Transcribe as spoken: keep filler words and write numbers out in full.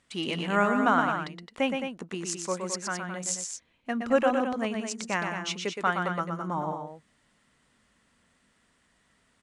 She in her own mind thanked the beast for his kindness, and put on the plainest gown she could find among them all.